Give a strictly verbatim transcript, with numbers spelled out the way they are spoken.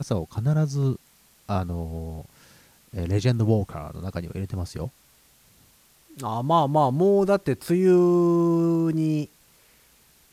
傘を必ず、あのー、レジェンドウォーカーの中には入れてますよ。あまあまあ、もうだって梅雨に